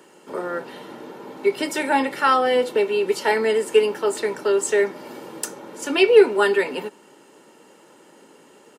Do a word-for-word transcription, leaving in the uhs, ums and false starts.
or your kids are going to college, maybe retirement is getting closer and closer. So maybe you're wondering if